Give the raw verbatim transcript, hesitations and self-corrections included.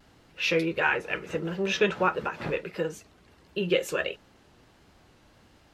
show you guys everything. I'm just going to wipe the back of it because you get sweaty.